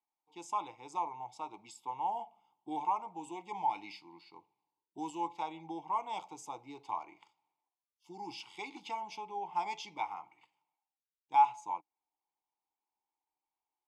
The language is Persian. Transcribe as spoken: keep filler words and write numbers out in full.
که سال هزار و نهصد و بیست و نه بحران بزرگ مالی شروع شد. بزرگترین بحران اقتصادی تاریخ. فروش خیلی کم شد و همه چی به هم ریخت. ده سال